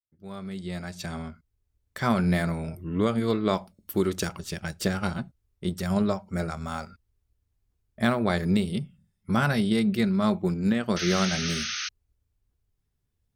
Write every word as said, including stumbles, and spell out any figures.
Bunga me yen acama ka oneno lwaki olok pud ocako cek aceka i jang olok me lamal. En owaco ni man aye gin ma obuneko ryona ni.